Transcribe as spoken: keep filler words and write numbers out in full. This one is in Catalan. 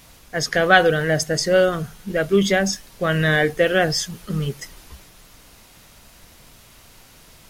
Es cava durant l'estació de pluges quan el terra és humit.